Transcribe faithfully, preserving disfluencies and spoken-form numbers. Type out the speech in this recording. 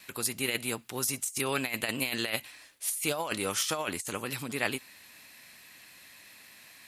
per così dire, di opposizione, Daniele Scioli o Scioli, se lo vogliamo dire all'italiano.